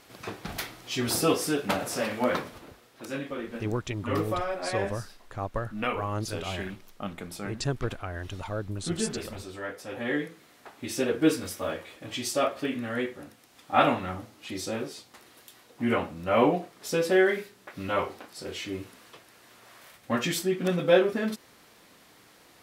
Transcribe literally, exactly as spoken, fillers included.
She was still sitting that same way. Has anybody been They worked in gold, silver, copper, no, bronze, and iron. Unconcerned. They tempered iron to the hardness Who of steel. Who did this, Missus Wright? Said Harry. He said it businesslike, and she stopped pleating her apron. I don't know, she says. You don't know? Says Harry. No, says she. Weren't you sleeping in the bed with him?